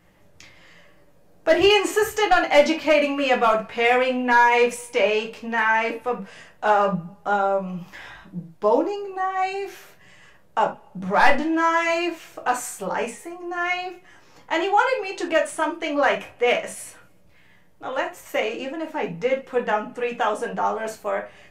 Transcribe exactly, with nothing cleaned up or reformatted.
But he insisted on educating me about paring knife, steak knife, uh, uh, um, boning knife, a bread knife, a slicing knife, and he wanted me to get something like this. Now let's say, even if I did put down three thousand dollars for